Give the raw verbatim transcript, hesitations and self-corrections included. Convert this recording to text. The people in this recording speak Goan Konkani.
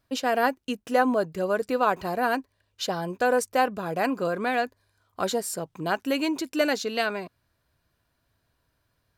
शारांत इतल्या मध्यवर्ती वाठारांत शांत रस्त्यार भाड्यान घर मेळत अशें सपनांत लेगीत चिंतलें नाशिल्लें हावें.